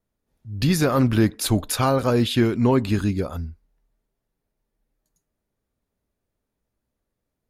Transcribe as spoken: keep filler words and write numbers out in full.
Dieser Anblick zog zahlreiche Neugierige an.